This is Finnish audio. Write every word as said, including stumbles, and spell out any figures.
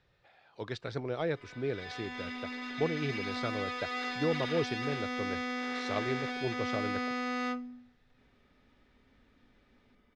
oikeastaan semmoinen ajatus mieleen siitä, että moni ihminen sanoo, että joo, mä voisin mennä tuonne salille, kuntosalille,